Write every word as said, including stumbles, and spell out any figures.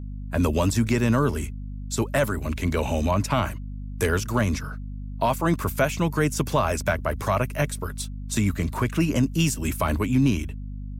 and the ones who get in early so everyone can go home on time. There's Grainger, offering professional-grade supplies backed by product experts so you can quickly and easily find what you need.